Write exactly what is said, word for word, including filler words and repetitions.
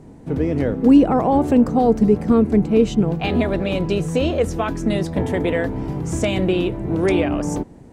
for being here. We are often called to be confrontational. And here with me in D C is Fox News contributor Sandy Rios.